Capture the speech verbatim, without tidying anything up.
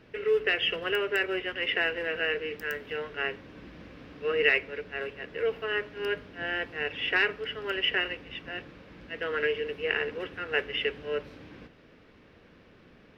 امروز در شمال آذربایجان‌های شرقی و غربی زنجان، قلب‌گاهی رگبار پراکنده رخ خواهد داد و در شرق و شمال شرق کشور و دامنه‌های جنوبی البرز هم وزش باد